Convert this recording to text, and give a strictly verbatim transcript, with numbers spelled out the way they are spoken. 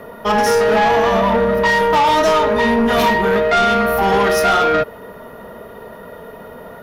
on the stove, although we know we're in for some